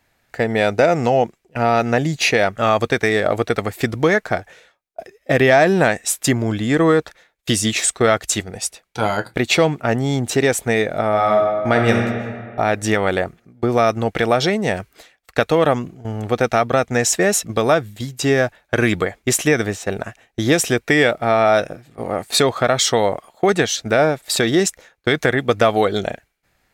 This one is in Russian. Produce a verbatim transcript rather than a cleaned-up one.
да, но а, наличие а, вот, этой, вот этого фидбэка реально стимулирует физическую активность. Так. Причем они интересный а, момент а, делали. Было одно приложение, в котором вот эта обратная связь была в виде рыбы. И, следовательно, если ты а, все хорошо ходишь, да, все есть, то эта рыба довольная.